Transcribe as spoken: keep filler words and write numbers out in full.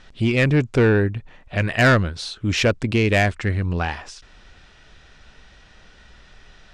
He entered third, and Aramis, who shut the gate after him, last.